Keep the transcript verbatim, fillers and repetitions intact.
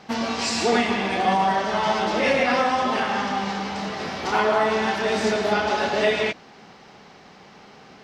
Swing the arm on the way on down. I ran this about the day.